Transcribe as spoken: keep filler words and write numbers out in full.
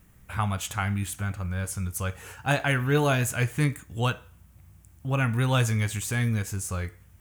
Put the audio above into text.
how much time you spent on this. And it's like, I, I realize, I think what, what I'm realizing as you're saying this is like,